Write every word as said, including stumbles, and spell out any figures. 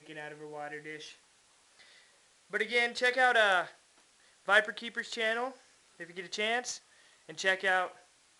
out of her water dish. But again, check out uh, Viper Keeper's channel if you get a chance, and check out